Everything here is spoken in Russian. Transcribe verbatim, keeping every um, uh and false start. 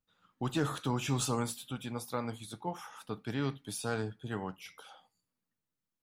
У тех, кто учился в Институте иностранных языков, в тот период писали «переводчик».